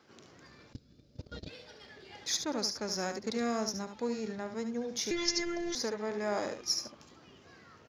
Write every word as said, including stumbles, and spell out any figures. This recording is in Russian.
Что рассказать? Грязно, пыльно, вонючий, везде мусор валяется.